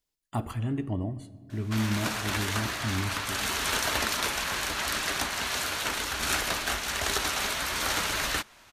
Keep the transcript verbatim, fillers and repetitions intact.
Après l'indépendance, le monument redevient une mosquée.